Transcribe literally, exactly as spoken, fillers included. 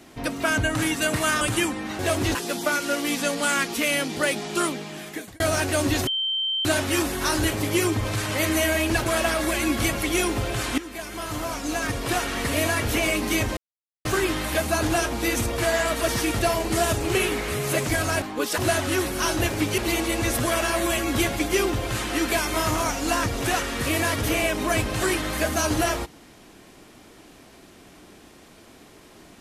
To find the reason why you don't just to find the reason why I can't break through. Cause girl, I don't just love you, I live for you. And there ain't no word I wouldn't give for you. You got my heart locked up and I can't get free. Cause I love this girl, but she don't love me. Say girl, I wish I love you, I live for you. And in this world I wouldn't give for you. You got my heart locked up and I can't break free. Cause I love